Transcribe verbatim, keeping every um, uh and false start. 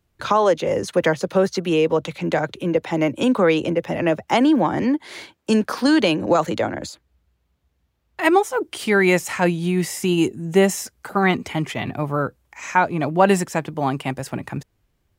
colleges, which are supposed to be able to conduct independent inquiry, independent of anyone, including wealthy donors. I'm also curious how you see this current tension over how, you know, what is acceptable on campus when it comes